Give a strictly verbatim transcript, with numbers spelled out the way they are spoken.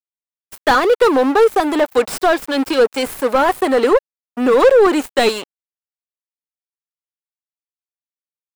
స్థానిక Mumbai సందుల food stalls నుంచి వచ్చే సువాసనలు నోరు ఊరిస్తాయి.